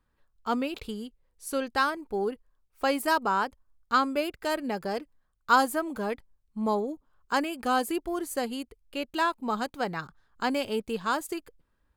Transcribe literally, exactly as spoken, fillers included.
અમેઠી, સુલતાનપુર, ફૈઝાબાદ, આંબેડકર નગર, આઝમગઢ, મઉ અને ગાઝીપુર સહિત કેટલાક મહત્ત્વના અને ઐતિહાસિક